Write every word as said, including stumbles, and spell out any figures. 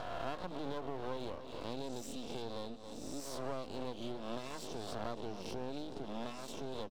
I hope you know who we are. My name is C K Lin. This is where I interview masters about their journey to master their